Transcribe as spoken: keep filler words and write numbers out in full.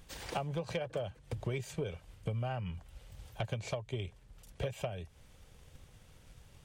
Amgylchiadau, gweithwyr, fy mam, ac yn llogi, pethau.